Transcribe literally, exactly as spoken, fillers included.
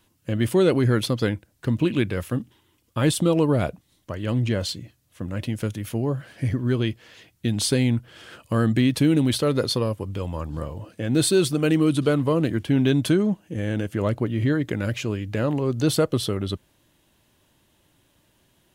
And before that, we heard something completely different, I Smell a Rat by Young Jesse from nineteen fifty-four, a really insane R and B tune. And we started that set off with Bill Monroe. And this is The Many Moods of Ben Vaughn that you're tuned into. And if you like what you hear, you can actually download this episode as a